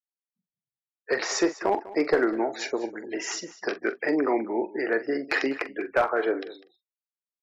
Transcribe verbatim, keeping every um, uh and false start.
Elle s'étend également sur les sites de Ngambo et la vieille crique de Darajani.